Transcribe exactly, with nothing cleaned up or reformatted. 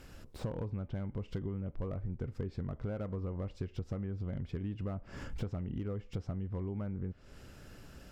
co oznaczają poszczególne pola w interfejsie maklera, bo zauważcie, że czasami rozwijają się liczba, czasami ilość, czasami wolumen, więc